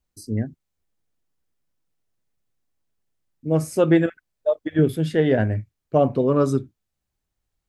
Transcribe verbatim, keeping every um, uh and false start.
ya. Nasılsa benim biliyorsun şey yani. Pantolon hazır.